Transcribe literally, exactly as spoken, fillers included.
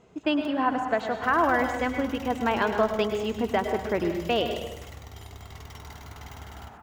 You think you have a special power simply because my uncle thinks you possess a pretty face.